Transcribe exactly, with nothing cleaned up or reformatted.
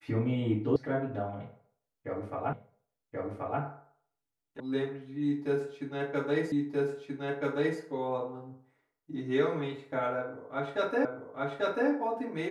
Filme do Escravidão, hein? Já ouviu falar? Já ouviu falar? Eu lembro de ter assistido na época da, de ter assistido na época da escola, mano. E realmente, cara, acho que até, acho que até volta e meia